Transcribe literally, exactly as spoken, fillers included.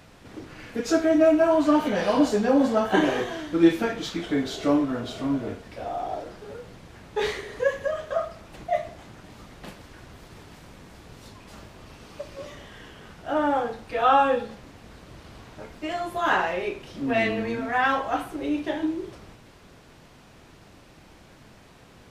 It's okay, no, no one's laughing at it. Honestly, no one's laughing at it. But the effect just keeps getting stronger and stronger. God. Oh, God. It feels like mm. when we were out last weekend.